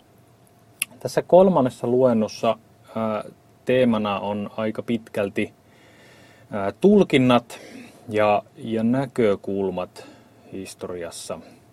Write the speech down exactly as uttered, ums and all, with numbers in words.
Tässä kolmannessa luennossa ää, teemana on aika pitkälti ää, tulkinnat ja, ja näkökulmat historiassa.